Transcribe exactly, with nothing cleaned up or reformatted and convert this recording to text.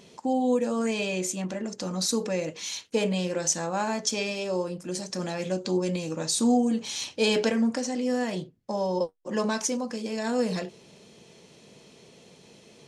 oscuro, de siempre los tonos súper, que negro azabache, o incluso hasta una vez lo tuve negro azul, eh, pero nunca he salido de ahí. O lo máximo que he llegado es al